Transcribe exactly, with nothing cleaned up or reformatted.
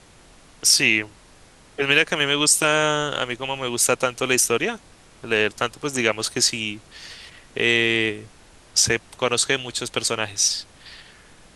Sí, pues mira que a mí me gusta, a mí como me gusta tanto la historia, leer tanto, pues digamos que sí, eh, se conozco de muchos personajes.